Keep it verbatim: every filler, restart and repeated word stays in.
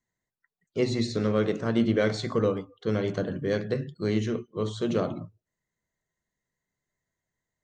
Esistono varietà di diversi colori, tonalità del verde, grigio, rosso e giallo.